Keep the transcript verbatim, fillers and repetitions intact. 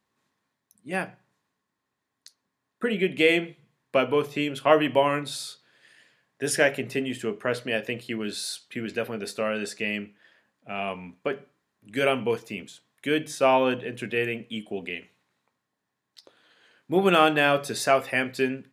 yeah, pretty good game by both teams. Harvey Barnes, this guy continues to impress me. I think he was he was definitely the star of this game. Um, but good on both teams. Good, solid, entertaining, equal game. Moving on now to Southampton